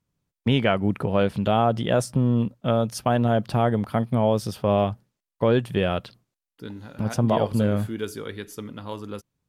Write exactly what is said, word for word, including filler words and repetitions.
mega gut geholfen. Da die ersten äh, zweieinhalb Tage im Krankenhaus, das war Gold wert. Dann jetzt haben wir auch so ein Gefühl, dass ihr euch jetzt damit nach Hause lasst.